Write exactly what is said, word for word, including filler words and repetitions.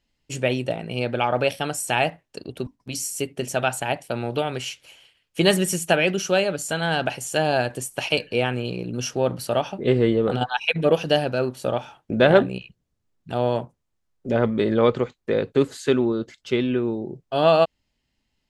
مش بعيدة يعني، هي بالعربية خمس ساعات، أتوبيس ست لسبع ساعات، فالموضوع مش، في ناس بتستبعده شوية بس أنا بحسها تستحق يعني المشوار بصراحة. ايه هي بقى؟ أنا أحب أروح دهب أوي بصراحة دهب. يعني. اه. دهب اللي هو تروح ت- تفصل وتتشيل و... اه.